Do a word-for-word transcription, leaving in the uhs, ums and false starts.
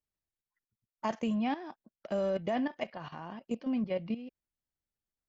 Artinya, eee, dana P K H itu menjadi